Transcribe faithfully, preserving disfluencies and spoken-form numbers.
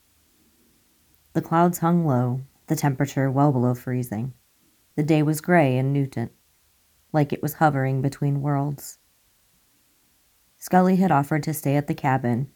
The clouds hung low, the temperature well below freezing. The day was gray in Newton, like it was hovering between worlds. Scully had offered to stay at the cabin